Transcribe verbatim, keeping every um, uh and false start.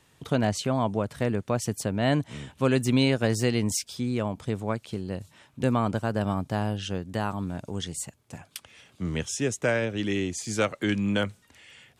D'autres nations emboîteraient le pas cette semaine. Mmh. Volodymyr Zelensky, on prévoit qu'il demandera davantage d'armes au G sept. Merci Esther, il est six heures zéro un.